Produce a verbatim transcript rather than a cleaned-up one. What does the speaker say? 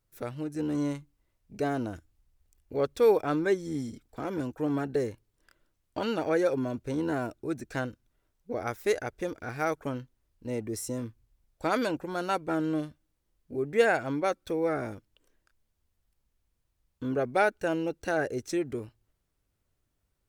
fa hodi no nye Ghana. Wɔto amba yi Kwame Nkrumah dɛ ɔno na ɔyɛ ɔmanpanyin a odi kan wɔ afe apem ahaakron na aduosia mu. Kwame Nkrumah n'aban no wodua amba tow a mbrabatan no taa ekyir do